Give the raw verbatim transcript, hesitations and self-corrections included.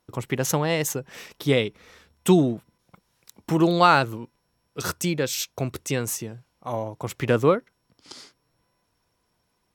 A conspiração é essa, que é, tu, por um lado, retiras competência ao conspirador,